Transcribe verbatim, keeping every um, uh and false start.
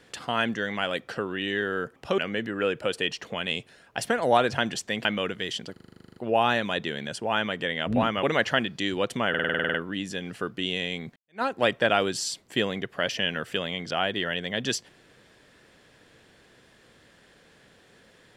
time during my like career, post, you know, maybe really post age twenty, I spent a lot of time just thinking my motivations, like, why am I doing this? Why am I getting up? Why am I, what am I trying to do? What's my reason for being? Not like that I was feeling depression or feeling anxiety or anything. I just,